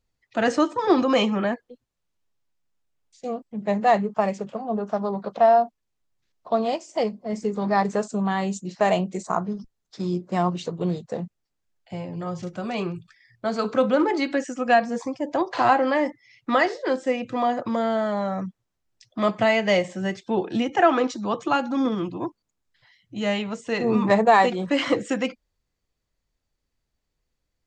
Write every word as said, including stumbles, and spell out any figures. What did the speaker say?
Parece outro mundo mesmo, né? Sim, é verdade, parece outro mundo. Eu tava louca pra conhecer esses lugares assim mais diferentes, sabe? Que tem uma vista bonita. É, nossa, eu também. Nossa, o problema de ir pra esses lugares assim que é tão caro, né? Imagina você ir pra uma, uma, uma praia dessas, é tipo, literalmente do outro lado do mundo. E aí você Sim, hum, tem que, verdade. pe- você tem que